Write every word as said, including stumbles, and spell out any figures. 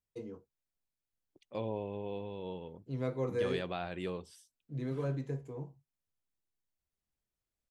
Pequeño. Oh, Y me yo vi a acordé, varios. dime cuál viste tú.